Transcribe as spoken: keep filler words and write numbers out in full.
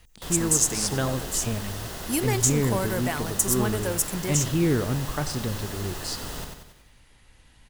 Here was the smell of tanning. You mentioned corridor balance as one of those conditions. And here, unprecedented leaks.